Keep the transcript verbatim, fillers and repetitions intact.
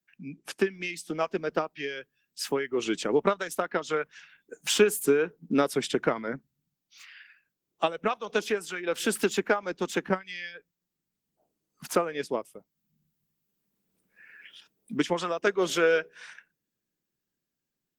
w tym miejscu, na tym etapie swojego życia. Bo prawda jest taka, że wszyscy na coś czekamy, ale prawdą też jest, że ile wszyscy czekamy, to czekanie wcale nie jest łatwe. Być może dlatego, że